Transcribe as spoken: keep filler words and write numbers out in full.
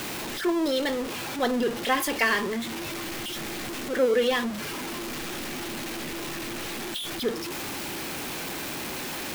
พรุ่งนี้มันวันหยุดราชการนะรู้หรือยังหยุด